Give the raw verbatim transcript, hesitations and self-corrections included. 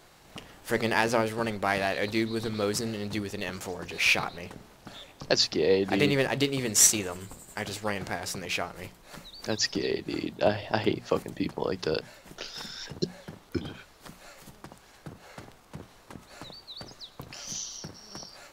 Freaking, as I was running by that, a dude with a Mosin and a dude with an M four just shot me. That's gay, dude. I didn't even, I didn't even see them. I just ran past and they shot me. That's gay, dude. I, I hate fucking people like that.